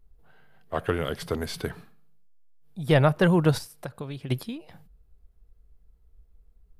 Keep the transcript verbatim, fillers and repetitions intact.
náklady na externisty. Je na trhu dost takových lidí?